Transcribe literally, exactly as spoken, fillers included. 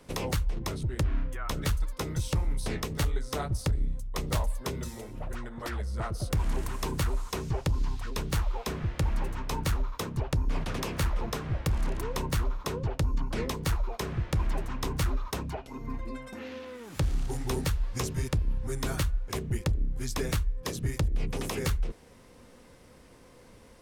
Hoppades vi Никто не шум, сигнализации Подав минимум, минимализация Бум-бум, this beat, мы на репит Везде, this beat, буфет